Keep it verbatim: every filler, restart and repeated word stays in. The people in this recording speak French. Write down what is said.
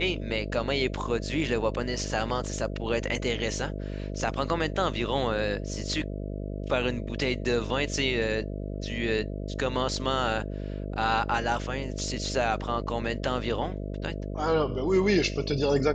mais comment il est produit, je le vois pas nécessairement, ça pourrait être intéressant. Ça prend combien de temps environ, euh, sais-tu, faire une bouteille de vin, tu sais, euh, du, euh, du commencement à, à, à la fin, sais-tu, ça prend combien de temps environ, peut-être? Alors, ben oui, oui, je peux te dire exactement.